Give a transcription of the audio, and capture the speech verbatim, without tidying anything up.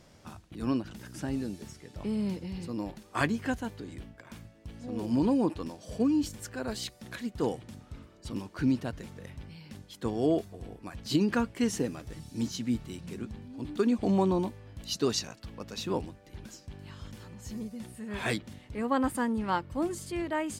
あ世の中たくさんいるんですけど、えー、そのあり方というかその物事の本質からしっかりとその組み立てて人を、まあ、人格形成まで導いていける本当に本物の指導者だと私は思っています。いや楽しみです、はい、尾花さんには今週来週